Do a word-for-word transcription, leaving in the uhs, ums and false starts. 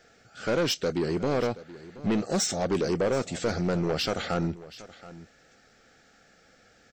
خرجت بعبارة من أصعب العبارات فهما وشرحا